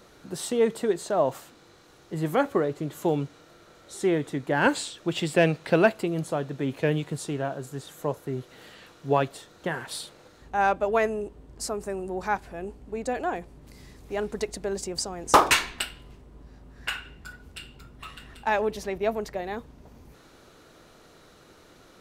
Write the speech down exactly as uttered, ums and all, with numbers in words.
the C O two itself is evaporating to form C O two gas, which is then collecting inside the beaker, and you can see that as this frothy white gas. Uh, but when something will happen, we don't know. The unpredictability of science. Uh, we'll just leave the other one to go now.